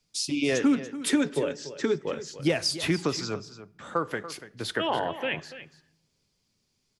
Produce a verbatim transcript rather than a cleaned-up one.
see it. Tooth, toothless, toothless. Yes, yes, toothless, toothless is a perfect, perfect descriptor. Oh, thanks.